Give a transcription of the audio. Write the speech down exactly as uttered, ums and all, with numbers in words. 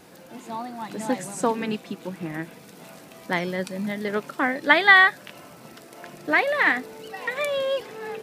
It's the only one. There's like so many people here. Lila's in her little cart. Lila! Lila!